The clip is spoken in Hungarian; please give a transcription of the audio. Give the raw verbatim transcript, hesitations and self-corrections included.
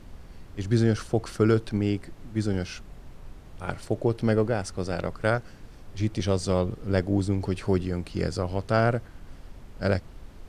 és bizonyos fok fölött még bizonyos pár fokot meg a gázkazárak rá, és itt is azzal legúzunk, hogy hogy jön ki ez a határ.